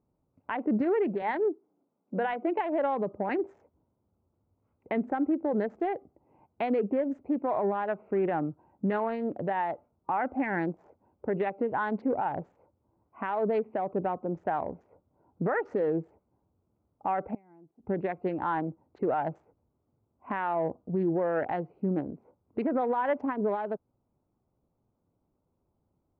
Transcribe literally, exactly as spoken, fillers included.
I could do it again, but I think I hit all the points, and some people missed it, and it gives people a lot of freedom knowing that our parents projected onto us how they felt about themselves versus our parents projecting on to us how we were as humans. Because a lot of times, a lot of the